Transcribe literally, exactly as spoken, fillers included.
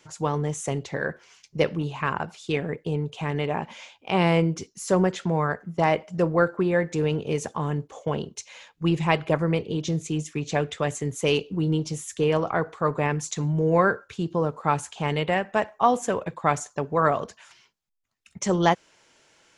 wellness center that we have here in Canada, and so much more, that the work we are doing is on point. We've had government agencies reach out to us and say, we need to scale our programs to more people across Canada, but also across the world, to let